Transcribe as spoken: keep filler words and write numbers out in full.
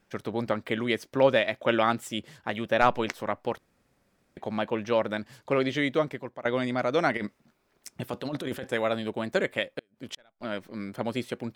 un certo punto anche lui esplode e quello anzi aiuterà poi il suo rapporto con Michael Jordan. Quello che dicevi tu anche col paragone di Maradona, che mi ha fatto molto riflettere guardando i documentari, è che c'era un famosissimo appunto